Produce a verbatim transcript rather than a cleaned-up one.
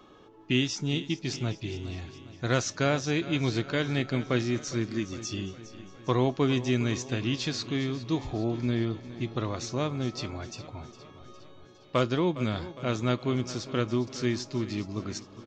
Песни и песнопения, рассказы и музыкальные композиции для детей, проповеди на историческую, духовную и православную тематику. Подробно ознакомиться с продукцией студии «Благословение»